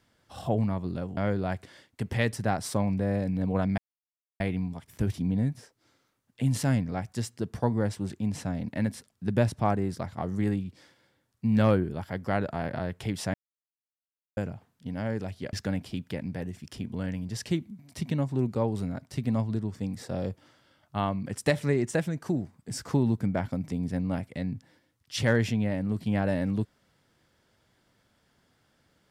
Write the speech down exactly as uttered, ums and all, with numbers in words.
whole nother level. You know, like compared to that song there and then what I made in like thirty minutes, insane. Like just the progress was insane. And it's the best part is like I really know, like I grad I, I keep saying better, you know, like you're just going to keep getting better if you keep learning and just keep ticking off little goals and that, ticking off little things. So um, it's definitely, it's definitely cool. It's cool looking back on things and like, and cherishing it and looking at it and look.